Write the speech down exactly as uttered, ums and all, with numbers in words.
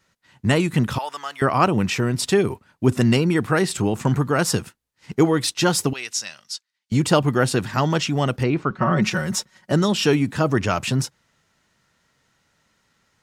Now you can call them on your auto insurance too with the Name Your Price tool from Progressive. It works just the way it sounds. You tell Progressive how much you want to pay for car insurance, and they'll show you coverage options